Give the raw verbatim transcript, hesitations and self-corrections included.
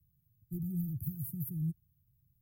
Maybe you have a passion for a new